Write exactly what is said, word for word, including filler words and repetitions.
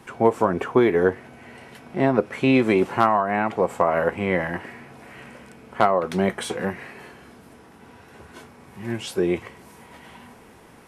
woofer and tweeter, and the P V power amplifier here, powered mixer. Here's the